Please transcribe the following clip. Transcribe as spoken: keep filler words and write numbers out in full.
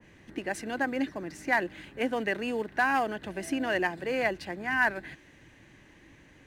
sino también es comercial, es donde Río Hurtado, nuestros vecinos de Las Breas, el Chañar.